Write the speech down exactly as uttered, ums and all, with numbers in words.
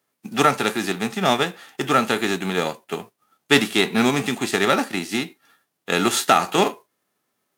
durante la crisi del ventinove e durante la crisi del duemilaotto. Vedi che nel momento in cui si arriva alla crisi, eh, lo Stato